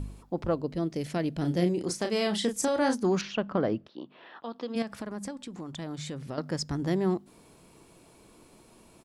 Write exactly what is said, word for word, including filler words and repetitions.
U progu piątej fali pandemii ustawiają się coraz dłuższe kolejki. O tym, jak farmaceuci włączają się w walkę z pandemią,